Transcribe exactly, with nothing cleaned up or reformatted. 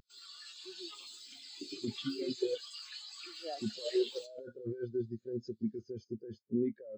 O que é através das diferentes aplicações que tu tens de comunicar.